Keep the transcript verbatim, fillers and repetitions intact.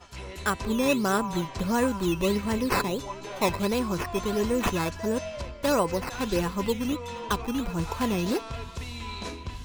আপোনাৰ মা বৃদ্ধ আৰু দুৰ্বল হোৱালৈ চাই সঘনাই হস্পিটেললৈ যোৱাৰ ফলত তেওঁৰ অৱস্থা বেয়া হ'ব বুলি আপুনি ভয় খোৱা নাইনে?